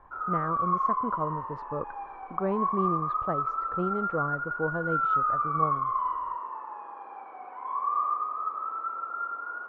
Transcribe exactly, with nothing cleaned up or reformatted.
Now, in the second column of this book, the grain of meaning was placed, clean and dry, before her ladyship every morning.